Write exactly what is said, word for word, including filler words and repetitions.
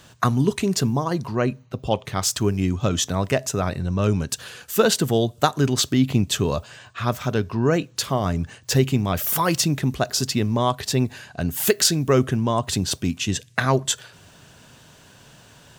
I'm looking to migrate the podcast to a new host, and I'll get to that in a moment. First of all, that little speaking tour, have had a great time taking my fighting complexity in marketing and fixing broken marketing speeches out